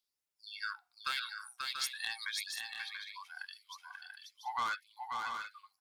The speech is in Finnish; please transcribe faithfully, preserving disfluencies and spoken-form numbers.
Kuka